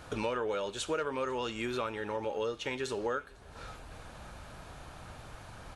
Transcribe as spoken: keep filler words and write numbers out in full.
The motor oil, just whatever motor oil you use on your normal oil changes will work.